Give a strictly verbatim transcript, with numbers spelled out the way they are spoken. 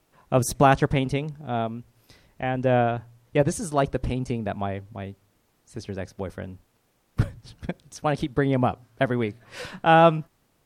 of splatter painting. Um, and uh, yeah, this is like the painting that my, my sister's ex-boyfriend, just want to keep bringing him up every week. Um,